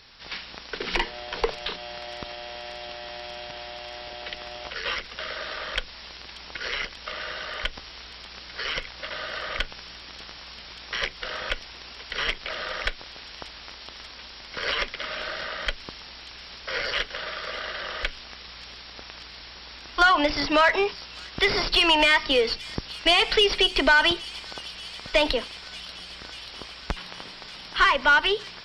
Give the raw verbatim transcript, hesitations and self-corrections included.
Missus Martin, this is Jimmy Matthews. May I please speak to Bobby? Thank you. Hi, Bobby.